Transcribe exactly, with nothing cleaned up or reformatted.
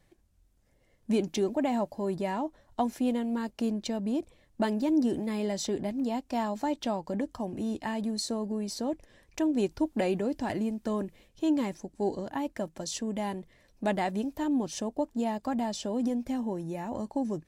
Viện trưởng của Đại học Hồi giáo, ông Finan Makin cho biết, bằng danh dự này là sự đánh giá cao vai trò của Đức Hồng Y Ayuso Guisot trong việc thúc đẩy đối thoại liên tôn khi Ngài phục vụ ở Ai Cập và Sudan, và đã viếng thăm một số quốc gia có đa số dân theo Hồi giáo ở khu vực